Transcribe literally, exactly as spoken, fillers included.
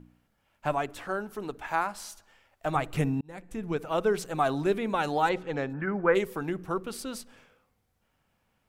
Have I turned from the past? Am I connected with others? Am I living my life in a new way for new purposes?